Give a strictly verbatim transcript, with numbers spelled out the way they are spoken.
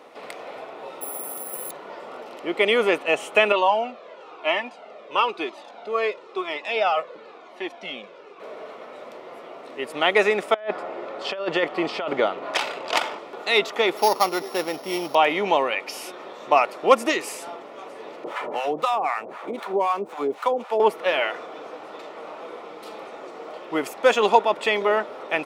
You can use it as standalone and mount it to a, to a A R fifteen. It's magazine fed, shell ejecting shotgun. H K four seventeen by Umarex. But what's this? Oh darn, it runs with composed air. With special hop-up chamber and